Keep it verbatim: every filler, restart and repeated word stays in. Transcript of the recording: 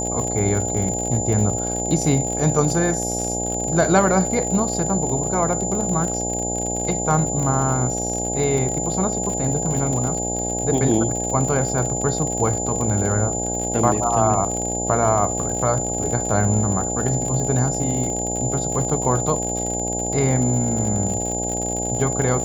Ok, ok, entiendo. Y sí, entonces, la, la verdad es que no sé tampoco, porque ahora tipo las Macs están más, eh, tipo son así potentes también algunas, depende Ujú, de cuánto ya sea tu presupuesto, ponele, ¿verdad? También, también. Para, para, para, para gastar en una Mac, porque si, tipo, si tenés así un presupuesto corto, em, yo creo